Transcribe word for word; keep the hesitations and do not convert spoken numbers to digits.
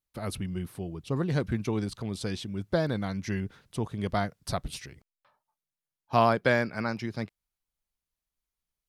as we move forward. So I really hope you enjoy this conversation with Ben and Andrew talking about Tapestry. Hi, Ben and Andrew. Thank you.